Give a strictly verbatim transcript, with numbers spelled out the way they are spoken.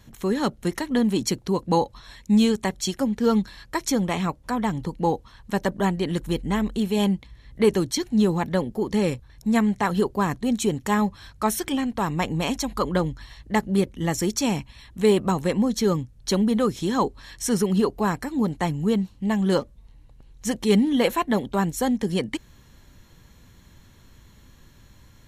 phối hợp với các đơn vị trực thuộc Bộ như Tạp chí Công thương, các trường đại học cao đẳng thuộc Bộ và Tập đoàn Điện lực Việt Nam E V N để tổ chức nhiều hoạt động cụ thể nhằm tạo hiệu quả tuyên truyền cao, có sức lan tỏa mạnh mẽ trong cộng đồng, đặc biệt là giới trẻ, về bảo vệ môi trường, chống biến đổi khí hậu, sử dụng hiệu quả các nguồn tài nguyên, năng lượng. Dự kiến lễ phát động toàn dân thực hiện tích